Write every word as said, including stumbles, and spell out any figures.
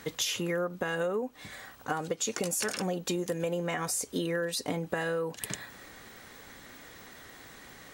a cheer bow, um, but you can certainly do the Minnie Mouse ears and bow